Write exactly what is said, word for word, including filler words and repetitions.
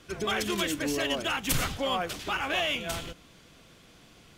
Mais uma especialidade pra conta! Parabéns!